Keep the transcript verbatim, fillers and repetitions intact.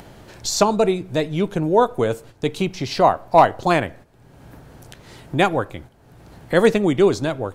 Somebody that you can work with that keeps you sharp. All right, planning. Networking. Everything we do is networking.